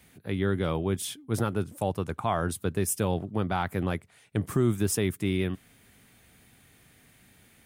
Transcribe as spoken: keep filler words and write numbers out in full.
a year ago, which was not the fault of the cars, but they still went back and like improved the safety. And